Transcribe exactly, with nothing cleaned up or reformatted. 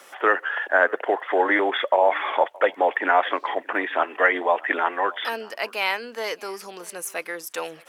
Uh, the portfolios of, of big multinational companies and very wealthy landlords. And again, the, those homelessness figures don't